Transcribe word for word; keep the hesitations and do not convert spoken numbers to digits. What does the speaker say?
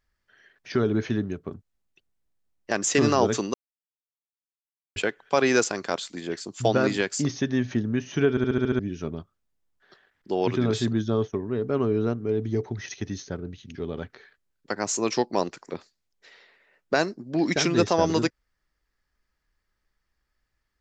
Şöyle bir film yapın. Yani senin Sonuç olarak altında olacak. Parayı da sen karşılayacaksın, ben fonlayacaksın. istediğim filmi sürerim vizyona. Doğru Bütün her şey diyorsun. bizden soruluyor. Ben o yüzden böyle bir yapım şirketi isterdim ikinci olarak. Bak aslında çok mantıklı. Ben bu Sen üçünü ne de isterdin? tamamladık.